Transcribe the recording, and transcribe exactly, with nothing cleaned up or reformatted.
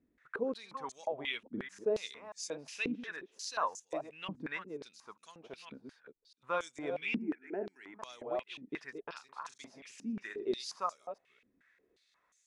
According to what we have been saying, sensation itself is not an instance of consciousness, though the immediate memory by which it is apt to be succeeded is so.